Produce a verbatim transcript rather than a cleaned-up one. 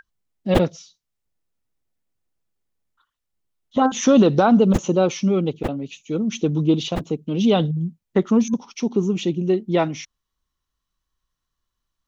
Evet. Yani şöyle ben de mesela şunu örnek vermek istiyorum. İşte bu gelişen teknoloji yani teknoloji çok, çok hızlı bir şekilde yani